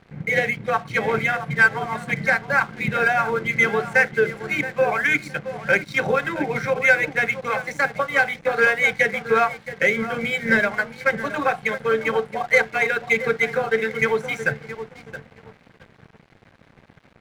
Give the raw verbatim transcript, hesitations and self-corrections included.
Et la victoire qui revient finalement dans ce Qatar Prix Dollar au numéro sept, Freeport Luxe, euh, qui renoue aujourd'hui avec la victoire. C'est sa première victoire de l'année et quelle victoire. Et il domine, alors on a fait une photographie entre le numéro trois Air Pilot qui est côté corde et le numéro six